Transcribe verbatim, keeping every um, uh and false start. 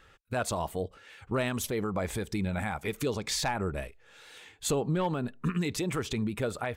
That's awful. Rams favored by fifteen and a half. It feels like Saturday. So Millman, it's interesting because I